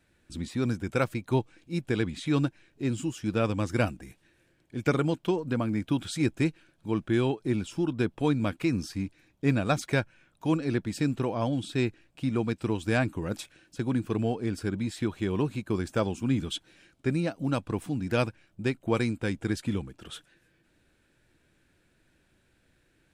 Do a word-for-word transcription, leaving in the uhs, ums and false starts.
transmisiones de tráfico y televisión en su ciudad más grande. El terremoto de magnitud siete golpeó el sur de Point Mackenzie, en Alaska, con el epicentro a once kilómetros de Anchorage, según informó el Servicio Geológico de Estados Unidos. Tenía una profundidad de cuarenta y tres kilómetros.